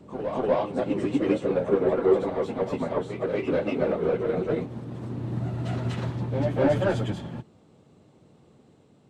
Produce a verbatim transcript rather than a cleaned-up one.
cool off. That means the space from that further water goes into my house. You can't see my house. But I eat that, eat that, not really, but I'm drinking. And I finish, which is